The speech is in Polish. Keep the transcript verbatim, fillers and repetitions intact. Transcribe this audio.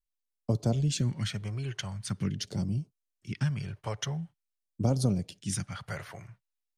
Otarli się o siebie milcząc, za policzkami i Emil poczuł bardzo lekki zapach perfum.